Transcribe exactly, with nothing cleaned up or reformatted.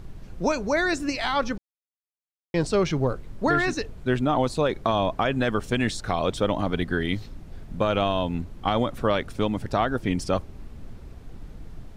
What, where is the algebra in social work? Where there's, is it? There's not. What's like, uh, I never finished college, so I don't have a degree. But um, I went for like film and photography and stuff.